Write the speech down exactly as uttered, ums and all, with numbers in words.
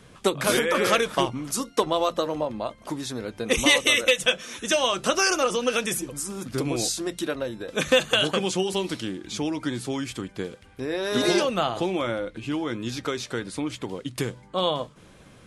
と軽く軽くずっと真綿のまんま首絞められてんの。いやいやいや、じゃあ例えるならそんな感じですよ。ずっともう締め切らないで。僕も小さんの時小ろくにそういう人いて、えー、いるよな。この前披露宴二次会司会でその人がいて、うん、